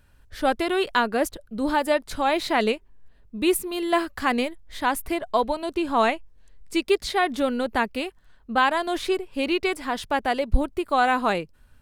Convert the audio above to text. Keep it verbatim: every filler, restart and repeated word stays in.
সতেরোই আগস্ট দুহাজার ছয় সালে বিসমিল্লাহ খানের স্বাস্থ্যের অবনতি হওয়ায় চিকিৎসার জন্য তাঁকে বারাণসীর হেরিটেজ হাসপাতালে ভর্তি করা হয়।